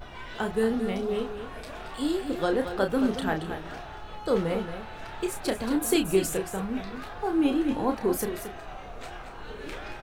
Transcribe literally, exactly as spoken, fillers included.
अगर मैंने एक गलत कदम उठा लिया तो मैं इस चट्टान से गिर सकता हूँ और मेरी मौत हो सकती है।